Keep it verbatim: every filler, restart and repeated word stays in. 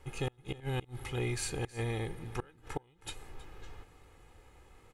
we can even place a breakpoint